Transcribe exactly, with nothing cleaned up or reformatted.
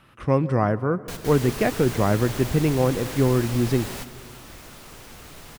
Chrome driver or the Gecko driver, depending on if you're using